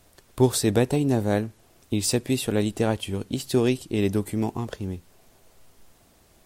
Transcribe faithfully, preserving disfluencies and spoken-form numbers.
Pour ses batailles navales, il s'appuie sur la littérature historique et les documents imprimés.